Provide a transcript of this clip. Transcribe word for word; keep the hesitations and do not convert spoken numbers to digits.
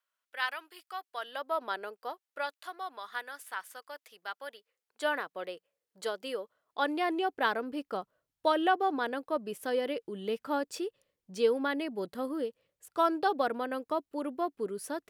ପ୍ରାରମ୍ଭିକ ପଲ୍ଲବମାନଙ୍କ ପ୍ରଥମ ମହାନ ଶାସକ ଥିବା ପରି ଜଣାପଡ଼େ, ଯଦିଓ ଅନ୍ୟାନ୍ୟ ପ୍ରାରମ୍ଭିକ ପଲ୍ଲବମାନଙ୍କ ବିଷୟରେ ଉଲ୍ଲେଖ ଅଛି, ଯେଉଁମାନେ ବୋଧହୁଏ ସ୍କନ୍ଦବର୍ମନଙ୍କ ପୂର୍ବପୁରୁଷ